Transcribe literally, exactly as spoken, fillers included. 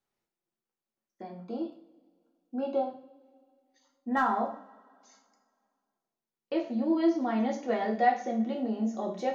centimeter. Now, if u is minus twelve, that simply means object